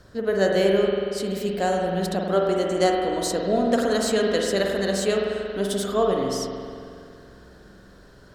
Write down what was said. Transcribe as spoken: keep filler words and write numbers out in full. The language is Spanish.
El verdadero significado de nuestra propia identidad como segunda generación, tercera generación, nuestros jóvenes.